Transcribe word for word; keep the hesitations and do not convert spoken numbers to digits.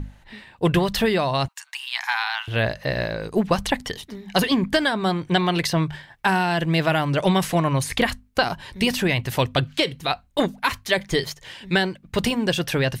Och då tror jag att det är eh, oattraktivt. Mm. Alltså inte när man, när man liksom är med varandra, om man får någon att skratta. Mm. Det tror jag inte folk bara, gud vad oattraktivt. Mm. Men på Tinder så tror jag att det